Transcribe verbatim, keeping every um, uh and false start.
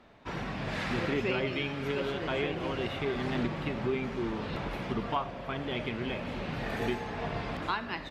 Literally driving here, tired, all that shit, and then the kids going to to the park. Finally, I can relax a bit. I'm actually